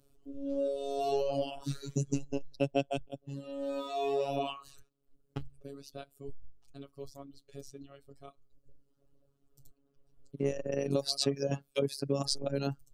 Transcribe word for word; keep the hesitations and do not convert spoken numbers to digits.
Be respectful, and of course I'm just pissing UEFA Cup. Yeah, lost two there, both to Barcelona.